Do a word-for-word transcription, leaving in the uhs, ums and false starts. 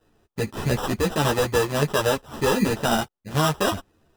Je sais pas si on avait besoin, ça va tout ça, mais quand j'en fais,